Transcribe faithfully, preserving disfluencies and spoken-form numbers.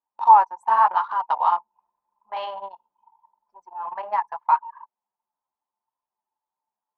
พอจะทราบแล้วค่ะ แต่ว่าไม่ จริง ๆ แล้วไม่อยากจะฟังค่ะ